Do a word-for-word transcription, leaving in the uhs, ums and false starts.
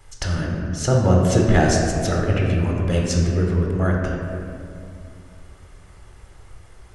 Time. Some months had passed since our interview on the banks of the river with Martha.